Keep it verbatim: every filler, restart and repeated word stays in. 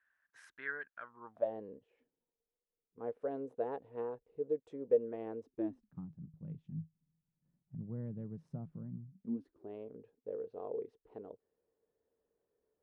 spirit of revenge. My friends, that hath hitherto been man's best contemplation, and where there was suffering, it was claimed there was always penalty.